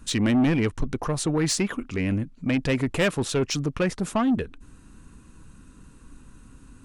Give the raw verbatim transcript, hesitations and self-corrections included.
She may merely have put the cross away secretly, and it may take a careful search of the place to find it.